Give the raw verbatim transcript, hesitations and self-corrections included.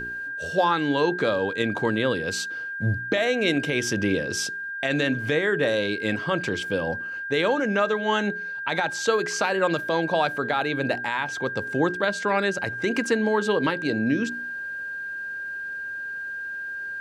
Juan Loco in Cornelius, Bang in Quesadillas, and then Verde in Huntersville. They own another one. I got so excited on the phone call, I forgot even to ask what the fourth restaurant is. I think it's in Mooresville. It might be a new...